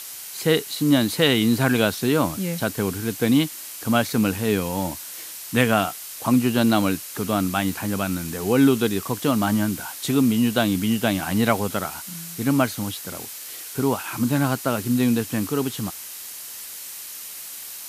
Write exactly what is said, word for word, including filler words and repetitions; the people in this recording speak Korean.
새 신년 새해 인사를 갔어요. 예. 자택으로. 그랬더니 그 말씀을 해요. 내가 광주 전남을 그동안 많이 다녀봤는데 원로들이 걱정을 많이 한다. 지금 민주당이 민주당이 아니라고 하더라. 음. 이런 말씀 하시더라고. 그리고 아무 데나 갔다가 김대중 대통령 끌어붙이면